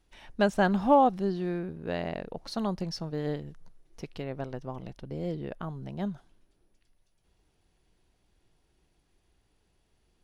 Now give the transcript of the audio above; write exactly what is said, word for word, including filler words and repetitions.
Men sen har vi ju eh, också någonting som vi tycker är väldigt vanligt, och det är ju andningen.